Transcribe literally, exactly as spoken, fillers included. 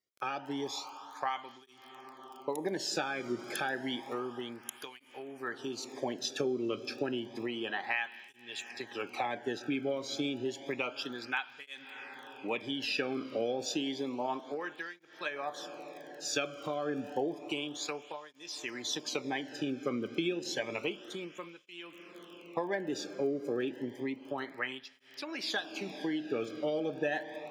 obvious, probably. But we're going to side with Kyrie Irving going over his points total of twenty-three and a half in this particular contest. We've all seen his production has not been what he's shown all season long or during the playoffs. Subpar in both games so far in this series. six of nineteen from the field, seven of eighteen from the field. Horrendous zero for eight from three-point range. He's only shot two free throws. All of that